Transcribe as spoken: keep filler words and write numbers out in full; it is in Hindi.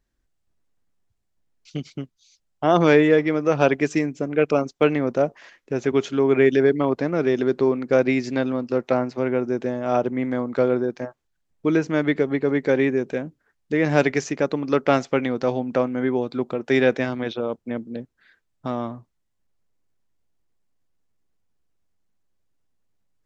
हाँ वही है कि मतलब हर किसी इंसान का ट्रांसफर नहीं होता। जैसे कुछ लोग रेलवे में होते हैं ना, रेलवे तो उनका रीजनल मतलब ट्रांसफर कर देते हैं, आर्मी में उनका कर देते हैं, पुलिस में भी कभी कभी कर ही देते हैं। लेकिन हर किसी का तो मतलब ट्रांसफर नहीं होता, होम टाउन में भी बहुत लोग करते ही रहते हैं हमेशा अपने अपने। हाँ।